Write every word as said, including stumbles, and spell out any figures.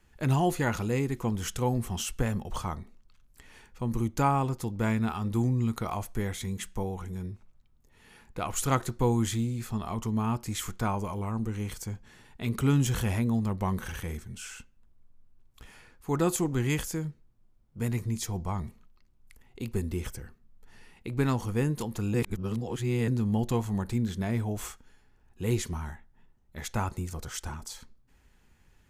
Een half jaar geleden kwam de stroom van spam op gang. Van brutale tot bijna aandoenlijke afpersingspogingen. De abstracte poëzie van automatisch vertaalde alarmberichten en klunzige hengel naar bankgegevens. Voor dat soort berichten ben ik niet zo bang. Ik ben dichter. Ik ben al gewend om te lezen in de motto van Martinus Nijhoff: lees maar, er staat niet wat er staat.